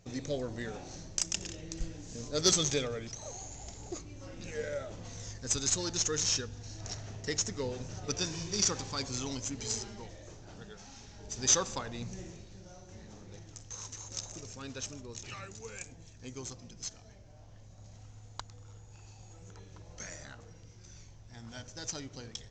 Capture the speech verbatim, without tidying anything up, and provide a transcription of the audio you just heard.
The Paul Revere. And this one's dead already. Yeah. And so this totally destroys the ship, takes the gold, but then they start to fight because there's only three pieces of gold. Right here. So they start fighting. The Flying Dutchman goes, yeah, I win! And he goes up into the sky. Bam! And that's, that's how you play the game.